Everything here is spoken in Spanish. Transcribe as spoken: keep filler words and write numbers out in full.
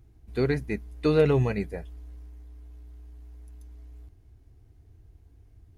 Sectores de toda la humanidad.